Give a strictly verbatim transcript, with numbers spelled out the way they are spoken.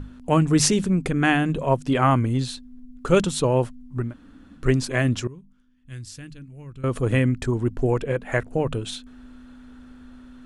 On receiving command of the armies, Kutuzov remembered Prince Andrew and sent an order for him to report at headquarters.